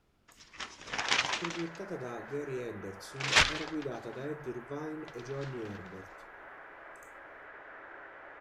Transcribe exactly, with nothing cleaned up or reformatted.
Progettata da Gary Anderson, era guidata da Eddie Irvine e Johnny Herbert.